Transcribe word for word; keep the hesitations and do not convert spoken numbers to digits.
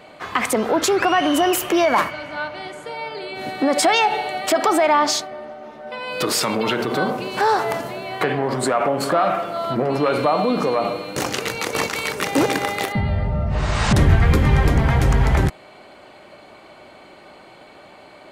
A chcem účinkovať v Zem spieva. No čo je? Čo pozeráš? To sa môže toto? Oh. Keď môžu z Japonska, môžu aj z Bambujkova.